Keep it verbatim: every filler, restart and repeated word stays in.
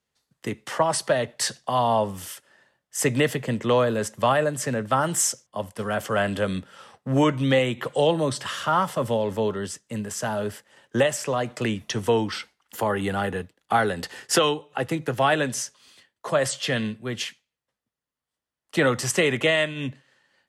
the prospect of significant loyalist violence in advance of the referendum would make almost half of all voters in the South less likely to vote for a united Ireland. So I think the violence question, which, you know, to state again,